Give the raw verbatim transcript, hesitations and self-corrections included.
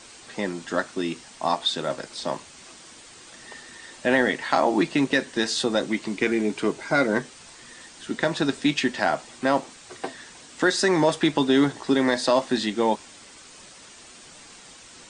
pin directly opposite of it. So at any rate, how we can get this so that we can get it into a pattern is we come to the feature tab. Now, first thing most people do, including myself, is you go